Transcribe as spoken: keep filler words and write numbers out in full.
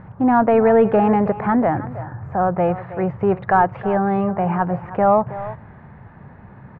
you know, they really gain independence. So they've received God's healing, they have a skill.